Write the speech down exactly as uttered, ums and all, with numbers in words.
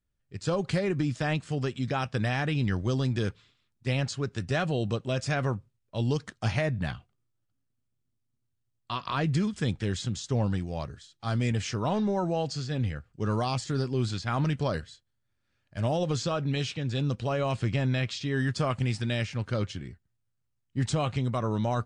It's okay to be thankful that you got the natty and you're willing to dance with the devil, but let's have a, a look ahead now. I, I do think there's some stormy waters. I mean, if Sharon Moore waltzes in here with a roster that loses how many players, and all of a sudden Michigan's in the playoff again next year, you're talking he's the national coach of the year. You're talking about a remarkable